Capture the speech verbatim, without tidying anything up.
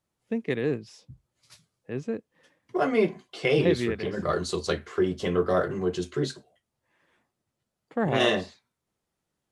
I think it is. Is it? Well, I mean, K Maybe is for kindergarten, is. so it's like pre-kindergarten, which is preschool. Perhaps. Eh.